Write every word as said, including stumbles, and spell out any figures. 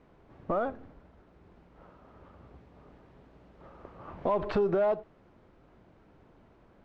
What? Up to that